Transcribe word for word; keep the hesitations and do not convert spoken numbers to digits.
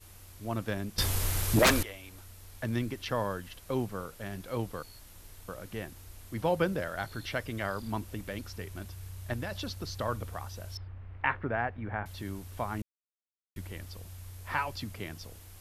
one event, one game, and then get charged over and over again. We've all been there after checking our monthly bank statement, and that's just the start of the process. After that, you have to find to cancel, how to cancel,